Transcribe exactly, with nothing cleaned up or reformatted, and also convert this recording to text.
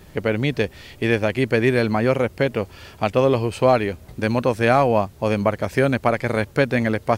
que permite, y desde aquí pedir el mayor respeto a todos los usuarios de motos de agua o de embarcaciones para que respeten el espacio